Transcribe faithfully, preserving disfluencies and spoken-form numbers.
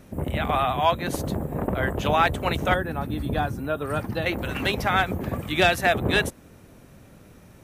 uh, August or July twenty-third, and I'll give you guys another update. But in the meantime, you guys have a good